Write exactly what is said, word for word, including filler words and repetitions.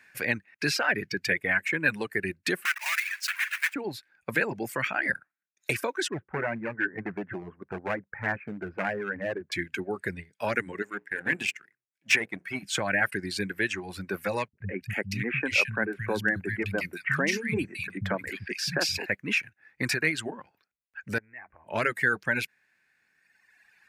and decided to take action and look at a different audience of individuals available for hire. A focus was put on younger individuals with the right passion, desire, and attitude to work in the automotive repair industry. Jake and Pete sought after these individuals and developed a technician apprentice program to give them the training needed to become a successful technician in today's world. The Napa Auto Care Apprentice